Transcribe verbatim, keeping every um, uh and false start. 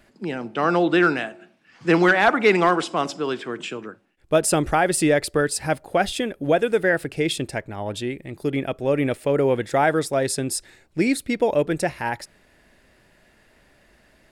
you know, darn old internet, then we're abrogating our responsibility to our children. But some privacy experts have questioned whether the verification technology, including uploading a photo of a driver's license, leaves people open to hacks.